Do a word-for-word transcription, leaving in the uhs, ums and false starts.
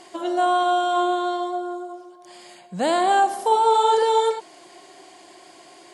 love, therefore